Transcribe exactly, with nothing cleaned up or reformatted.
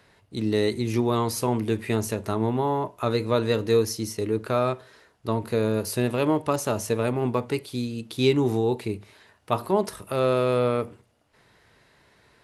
Ils, euh, ils jouaient ensemble depuis un certain moment. Avec Valverde aussi, c'est le cas. Donc, euh, ce n'est vraiment pas ça. C'est vraiment Mbappé qui, qui est nouveau, ok. Par contre, euh,